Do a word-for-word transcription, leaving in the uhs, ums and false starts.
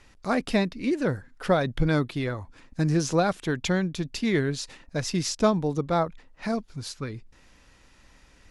"I can't either," cried Pinocchio, and his laughter turned to tears as he stumbled about helplessly.